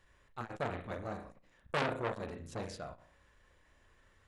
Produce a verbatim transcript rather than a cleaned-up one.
I thought it quite likely, but of course I didn't say so.